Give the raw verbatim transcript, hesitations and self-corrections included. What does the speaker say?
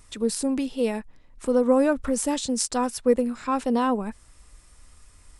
will soon be here, for the royal procession starts within half an hour.